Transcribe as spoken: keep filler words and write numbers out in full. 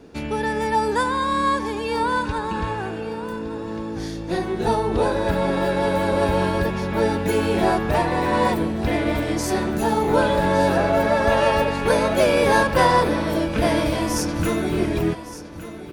Put a little love in your heart, and the world will be a better place, and the world will be a better place for you.